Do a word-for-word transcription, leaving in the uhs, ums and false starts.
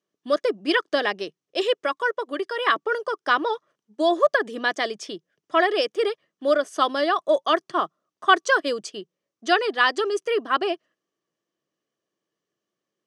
ମୋତେ ବିରକ୍ତ ଲାଗେ, ଏହି ପ୍ରକଳ୍ପଗୁଡ଼ିକରେ ଆପଣଙ୍କ କାମ ବହୁତ ଧିମା ଚାଲିଛି, ଫଳରେ ଏଥିରେ ମୋର ସମୟ ଓ ଅର୍ଥ ଖର୍ଚ୍ଚ ହେଉଛି। ଜଣେ ରାଜମିସ୍ତ୍ରୀ ଭାବେ